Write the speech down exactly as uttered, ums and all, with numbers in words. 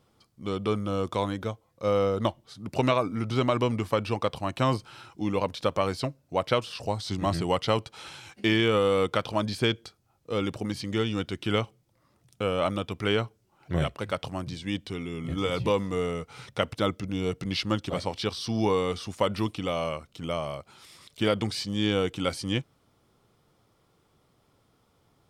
de Don Cornega. Euh, non, le, premier, le deuxième album de Fat Joe en quatre-vingt-quinze, où il aura une petite apparition, Watch Out, je crois, si je me souviens, c'est Watch Out. Et euh, quatre-vingt-dix-sept, euh, les premiers singles, You Ain't a Killer, euh, I'm Not a Player. Ouais. Et après quatre-vingt-dix-huit, le, l'album euh, Capital Punishment qui ouais. va sortir sous, euh, sous Fat Joe, qu'il a, qu'il a, qu'il a donc signé, euh, qu'il a signé.